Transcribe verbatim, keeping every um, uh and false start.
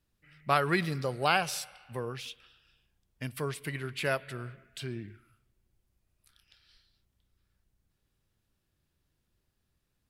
by reading the last verse in First Peter chapter two.